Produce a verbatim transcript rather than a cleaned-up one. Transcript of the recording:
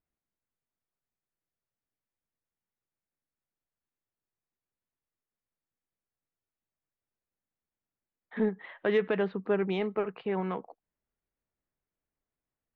Oye, pero súper bien porque uno,